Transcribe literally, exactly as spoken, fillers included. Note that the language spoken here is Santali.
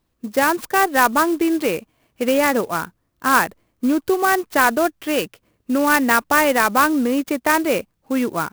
ᱡᱟᱱᱥᱠᱟᱨ ᱨᱟᱵᱟᱝ ᱫᱤᱱ ᱨᱮ ᱨᱮᱭᱟᱲᱚᱜᱼᱟ ᱟᱨ ᱧᱩᱛᱩᱢᱟᱱ ᱪᱟᱫᱚᱨ ᱴᱨᱮᱠ ᱱᱚᱣᱟ ᱱᱟᱯᱟᱭ ᱨᱟᱵᱟᱝ ᱱᱟᱹᱭ ᱪᱮᱛᱟᱱ ᱨᱮ ᱦᱩᱭᱩᱜᱼᱟ ᱾